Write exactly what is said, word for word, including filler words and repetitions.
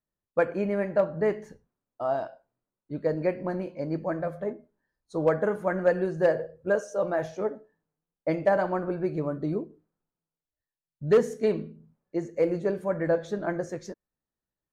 But in event of death, uh, you can get money any point of time. So whatever fund value is there plus sum assured, entire amount will be given to you. This scheme is eligible for deduction under section